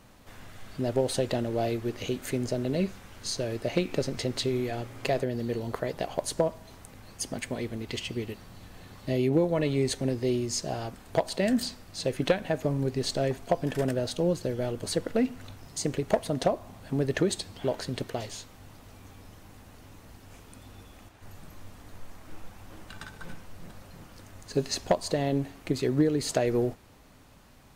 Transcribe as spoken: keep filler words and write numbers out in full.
And they've also done away with the heat fins underneath, so the heat doesn't tend to uh, gather in the middle and create that hot spot. It's much more evenly distributed. Now you will want to use one of these uh, pot stands, so if you don't have one with your stove, pop into one of our stores, they're available separately. It simply pops on top and with a twist locks into place. So this pot stand gives you a really stable